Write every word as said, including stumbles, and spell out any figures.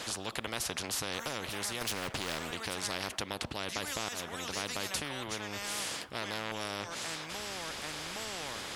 just look at a message and say, oh, here's the engine R P M, because I have to multiply it by five and divide by two, and, well, now, uh,